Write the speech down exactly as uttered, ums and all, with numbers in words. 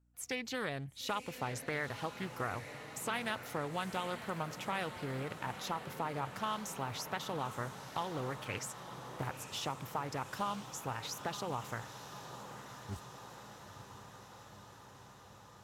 stage you're in, Shopify's there to help you grow. Sign up for a one dollar per month trial period at shopify.com slash special offer, all lowercase. That's shopify.com slash special offer.